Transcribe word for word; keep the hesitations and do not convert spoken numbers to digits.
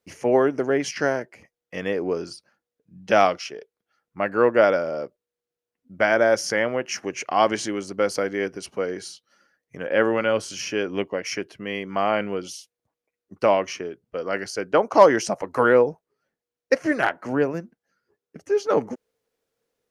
before the racetrack, and it was dog shit. My girl got a badass sandwich, which obviously was the best idea at this place. You know, everyone else's shit looked like shit to me. Mine was dog shit. But like I said, don't call yourself a grill if you're not grilling. If there's no